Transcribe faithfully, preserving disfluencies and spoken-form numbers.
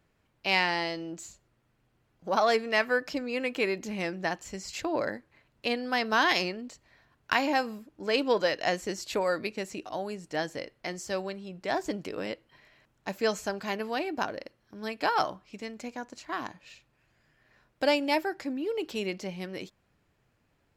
And while I've never communicated to him that's his chore, in my mind, I have labeled it as his chore because he always does it. And so when he doesn't do it, I feel some kind of way about it. I'm like, oh, he didn't take out the trash. But I never communicated to him that he,